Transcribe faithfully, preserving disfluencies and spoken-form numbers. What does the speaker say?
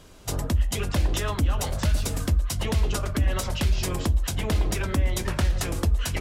You the type to kill me, I won't touch you. You want me to drop a band on some cute shoes. You want me to be the man you compare to. You